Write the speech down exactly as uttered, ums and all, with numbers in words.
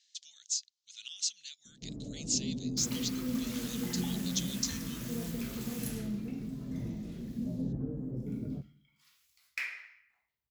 Sports. With an awesome network and great savings, there's no better time to join T-Mobile.